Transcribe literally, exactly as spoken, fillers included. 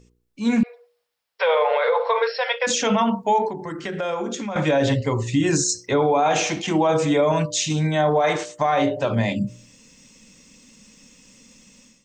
Então, eu comecei a me questionar um pouco, porque da última viagem que eu fiz, eu acho que o avião tinha Wi-Fi também.